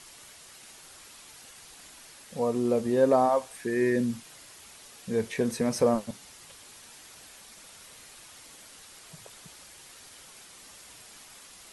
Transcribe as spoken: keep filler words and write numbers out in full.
ولا بيلعب فين؟ إذا تشيلسي مثلا.